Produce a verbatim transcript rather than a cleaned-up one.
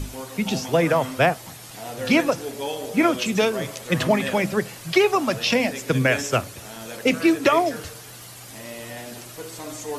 You just laid off that one. Give it. You know what you do in twenty twenty-three? Give them a chance to mess up. If you don't,